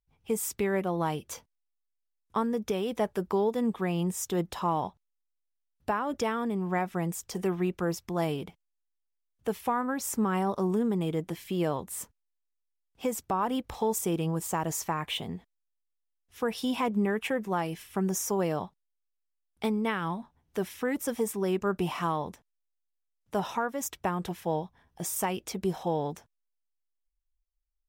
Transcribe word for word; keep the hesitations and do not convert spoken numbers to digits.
his spirit alight. On the day that the golden grain stood tall, bow down in reverence to the reaper's blade. The farmer's smile illuminated the fields, his body pulsating with satisfaction. For he had nurtured life from the soil, and now, the fruits of his labor beheld. The harvest bountiful, a sight to behold.